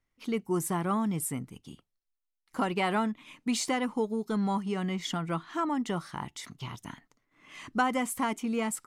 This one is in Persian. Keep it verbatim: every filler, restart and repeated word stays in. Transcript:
شکل گذران زندگی. کارگران بیشتر حقوق ماهیانه‌شان را همانجا خرج می‌کردند. بعد از تعطیلی از